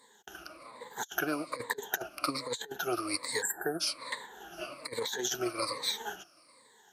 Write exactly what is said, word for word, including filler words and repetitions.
Es creu que aquest cactus va ser introduït i estès per ocells migradors.